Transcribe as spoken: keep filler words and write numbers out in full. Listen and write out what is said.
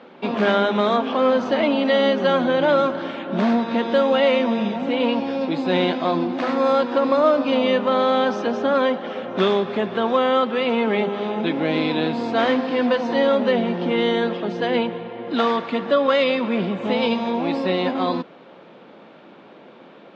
Hussein Zahra, look at the way we sing. We say, Allah, come on, give us a sign. Look at the world we're in. The greatest sign came, but still they kill Hussein. Look at the way we think. We say, Allah.